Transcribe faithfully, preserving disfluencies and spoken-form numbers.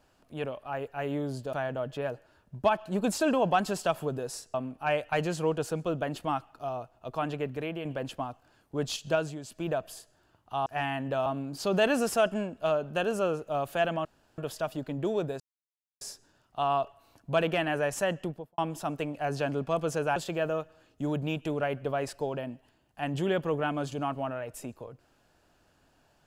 you know, I, I used fire dot J L. But you could still do a bunch of stuff with this. Um, I, I just wrote a simple benchmark, uh, a conjugate gradient benchmark, which does use speedups. Uh, and um, so there is a certain, uh, there is a, a fair amount of stuff you can do with this. Uh, but again, as I said, to perform something as general purpose as apps together, you would need to write device code, and, and Julia programmers do not want to write C code.